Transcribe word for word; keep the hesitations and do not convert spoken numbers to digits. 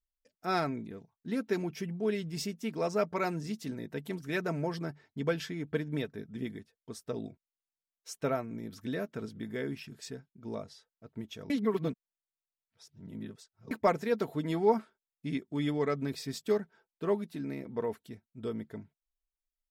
Ангел. Лет ему чуть более десяти, глаза пронзительные, таким взглядом можно небольшие предметы двигать по столу. Странный взгляд разбегающихся глаз, отмечал. В их портретах у него и у его родных сестер трогательные бровки домиком.